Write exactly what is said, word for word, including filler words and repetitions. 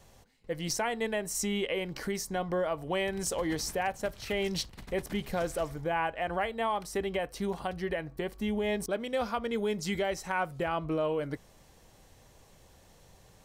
If you sign in and see an increased number of wins or your stats have changed, it's because of that. And right now I'm sitting at two hundred fifty wins. Let me know how many wins you guys have down below in the